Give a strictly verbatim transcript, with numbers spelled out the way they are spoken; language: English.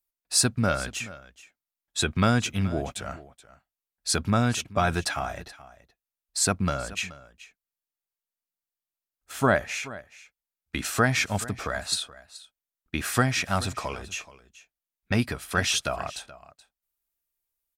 Submerge. Submerge in water. Submerged by the tide. Submerge. Fresh. Be fresh off the press. Be fresh out of college. Make a fresh start.